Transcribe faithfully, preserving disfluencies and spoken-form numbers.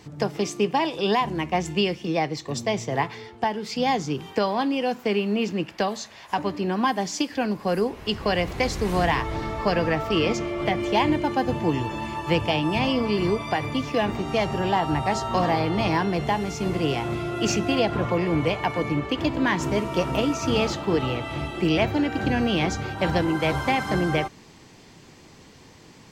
Το φεστιβάλ Λάρνακας δύο χιλιάδες είκοσι τέσσερα παρουσιάζει το όνειρο θερινής νυκτός από την ομάδα σύγχρονου χορού «Οι Χορευτές του Βορρά». Χορογραφίες Τατιάνα Παπαδοπούλου. δεκαεννέα Ιουλίου, Πατήχιο Αμφιθέατρο Λάρνακας, ώρα εννέα μετά μεσημβρία. Εισιτήρια προπολούνται από την Ticketmaster και έι σι ες Courier. Τηλέφωνο επικοινωνίας εβδομήντα επτά εβδομήντα επτά.